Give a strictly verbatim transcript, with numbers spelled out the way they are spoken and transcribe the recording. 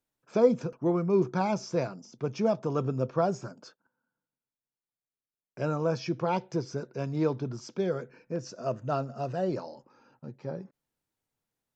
Faith will remove past sins, but you have to live in the present. And unless you practice it and yield to the Spirit, it's of none avail. Okay?